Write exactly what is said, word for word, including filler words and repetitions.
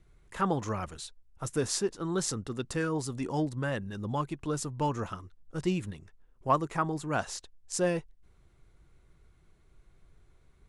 Camel drivers, as they sit and listen to the tales of the old men in the marketplace of Bodrahan at evening, while the camels rest, say,